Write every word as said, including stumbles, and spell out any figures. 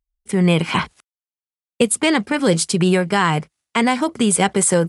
through Nirja. It's been a privilege to be your guide, and I hope these episodes